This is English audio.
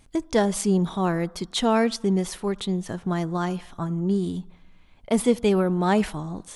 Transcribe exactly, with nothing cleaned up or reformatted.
It does seem hard to charge the misfortunes of my life on me, as if they were my fault.